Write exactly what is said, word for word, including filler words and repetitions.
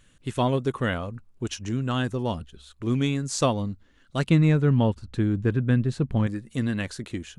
He followed the crowd, which drew nigh the lodges, gloomy and sullen, like any other multitude that had been disappointed in an execution.